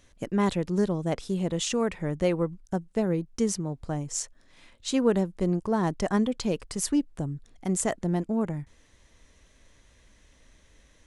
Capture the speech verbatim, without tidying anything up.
It mattered little that he had assured her they were a very dismal place. She would have been glad to undertake to sweep them and set them in order.